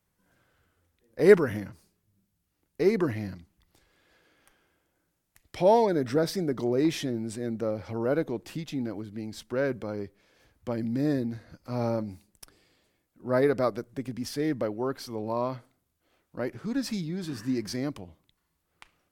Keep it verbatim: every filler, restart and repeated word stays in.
Abraham. Abraham. Paul, in addressing the Galatians and the heretical teaching that was being spread by, by men, um, right, about that they could be saved by works of the law, right? Who does he use as the example?